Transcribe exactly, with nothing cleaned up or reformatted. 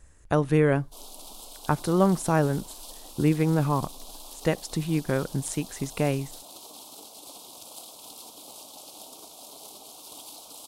Elvira, after long silence, leaving the heart, steps to Hugo and seeks his gaze.